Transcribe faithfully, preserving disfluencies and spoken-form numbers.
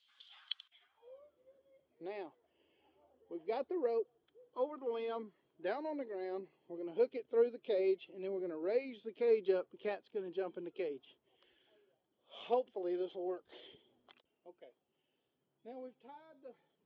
Now, we've got the rope over the limb, down on the ground. We're going to hook it through the cage, and then we're going to raise the cage up. The cat's going to jump in the cage. Hopefully this will work. Okay. Now we've tied the